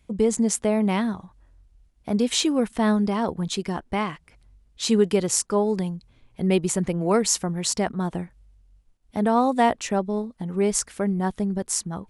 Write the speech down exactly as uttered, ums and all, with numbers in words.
business there now. And if she were found out when she got back, she would get a scolding and maybe something worse from her stepmother. And all that trouble and risk for nothing but smoke.